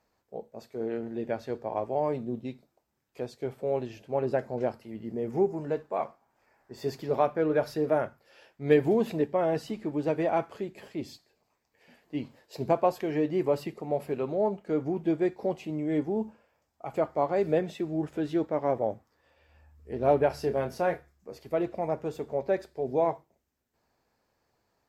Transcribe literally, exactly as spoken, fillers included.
Bon, parce que les versets auparavant, il nous dit qu'est-ce que font justement les inconvertis. Il dit, mais vous, vous ne l'êtes pas. Et c'est ce qu'il rappelle au verset vingt. Mais vous, ce n'est pas ainsi que vous avez appris Christ. Il dit, ce n'est pas parce que j'ai dit, voici comment fait le monde, que vous devez continuer, vous, à faire pareil, même si vous le faisiez auparavant. Et là, au verset vingt-cinq, parce qu'il fallait prendre un peu ce contexte pour voir